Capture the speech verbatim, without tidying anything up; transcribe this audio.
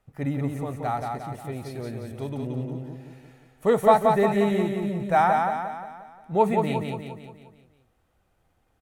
incrível, fantástica, que diferenciou ele de todo mundo, foi o fato dele pintar movimento.